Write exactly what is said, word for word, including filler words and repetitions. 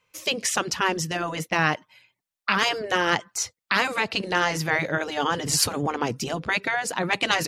think sometimes, though, is that I'm not, I recognize very early on, and this is sort of one of my deal breakers, I recognize